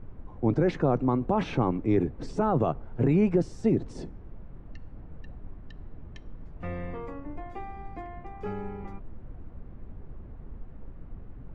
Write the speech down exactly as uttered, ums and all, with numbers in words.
Un treškārt man pašam ir sava Rīgas sirds.